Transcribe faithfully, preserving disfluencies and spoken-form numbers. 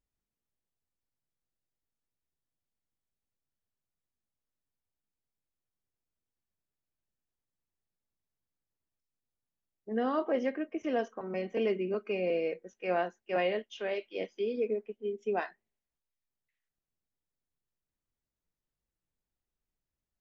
No, pues yo creo que si los convence, les digo que, pues que vas, que va a ir al Trek y así, yo creo que sí, sí van.